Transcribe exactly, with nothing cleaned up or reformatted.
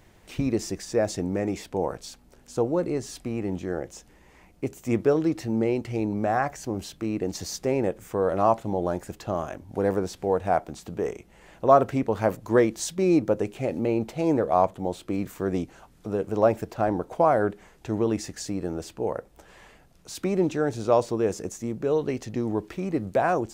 key to success in many sports. So what is speed endurance? It's the ability to maintain maximum speed and sustain it for an optimal length of time, whatever the sport happens to be. A lot of people have great speed, but they can't maintain their optimal speed for the, the, the length of time required to really succeed in the sport. Speed endurance is also this. It's the ability to do repeated bouts